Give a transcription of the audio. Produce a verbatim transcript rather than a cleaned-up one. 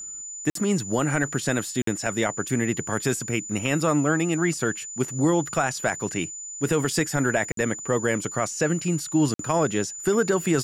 This means one hundred percent of students have the opportunity to participate in hands-on learning and research with world-class faculty. With over six hundred academic programs across seventeen schools and colleges, Philadelphia's